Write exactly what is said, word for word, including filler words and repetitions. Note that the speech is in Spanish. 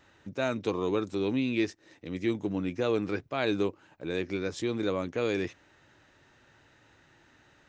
Tanto Roberto Domínguez emitió un comunicado en respaldo a la declaración de la bancada del